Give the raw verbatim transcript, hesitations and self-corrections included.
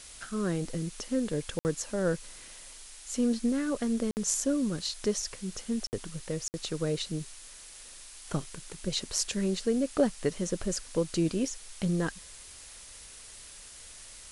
kind and tender towards her, seemed now and then so much discontented with their situation, thought that the bishop strangely neglected his episcopal duties, and not